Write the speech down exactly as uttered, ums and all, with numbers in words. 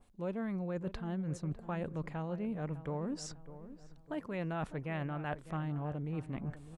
loitering away the time in some quiet locality out of doors. Likely enough, again, on that fine autumn evening.